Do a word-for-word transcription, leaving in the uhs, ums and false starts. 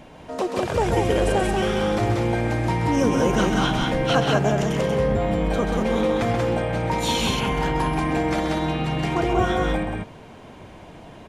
お答えください。ミオの笑顔が儚くてとても綺麗だ。これは